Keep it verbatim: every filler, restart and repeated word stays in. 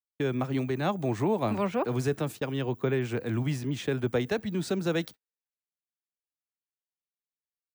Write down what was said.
Marion Bénard, bonjour. Bonjour. Vous êtes infirmière au collège Louise Michel de Païta, puis nous sommes avec